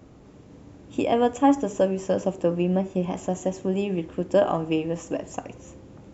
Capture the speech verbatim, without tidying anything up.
he advertised the services of the women he had successfully recruited on various websites